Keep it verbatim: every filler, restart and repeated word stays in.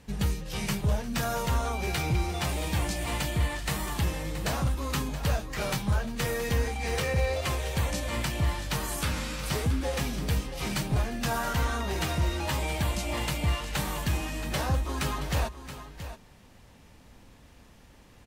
nikiwa nawe naburuka kama ndege sitembei nikiwa nawe naburuka